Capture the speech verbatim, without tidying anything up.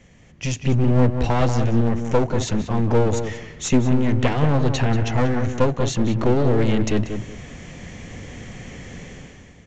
just be more positive and more focused on, on goals. See, when you're down all the time, it's harder to focus and be goal-oriented.